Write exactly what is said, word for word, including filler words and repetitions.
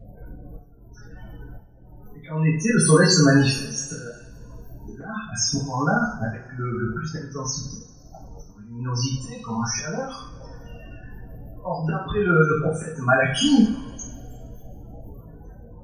Et qu'en été, le soleil se manifeste là, à ce moment-là, avec le, le plus d'intensité, en luminosité comme en chaleur. Or, d'après le, le prophète Malachie,